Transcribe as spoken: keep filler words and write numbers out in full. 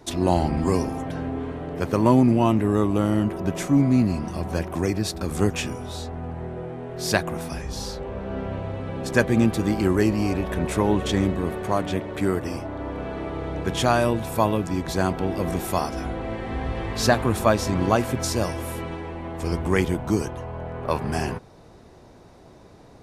long road that the lone wanderer learned the true meaning of that greatest of virtues, sacrifice. Stepping into the irradiated control chamber of Project Purity, the child followed the example of the father, sacrificing life itself for the greater good of man.